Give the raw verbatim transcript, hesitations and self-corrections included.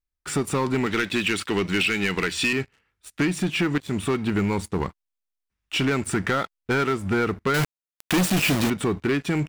социал-демократического движения в России с тысяча восемьсот девяностого. Член ЦК эр эс дэ эр пэ в тысяча девятьсот третьем